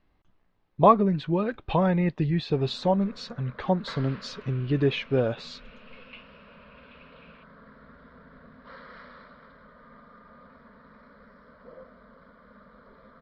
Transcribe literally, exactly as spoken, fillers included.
Margolin's work pioneered the use of assonance and consonance in Yiddish verse.